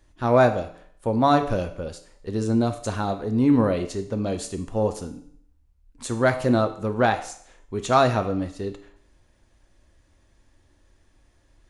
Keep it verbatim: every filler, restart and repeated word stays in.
However, for my purpose, it is enough to have enumerated the most important. To reckon up the rest which I have omitted,